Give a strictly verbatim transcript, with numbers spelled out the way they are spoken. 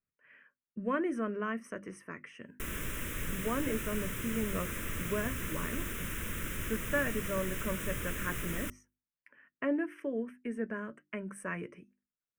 One is on life satisfaction. One is on the feeling of worthwhile. The third is on the concept of happiness. And the fourth is about anxiety.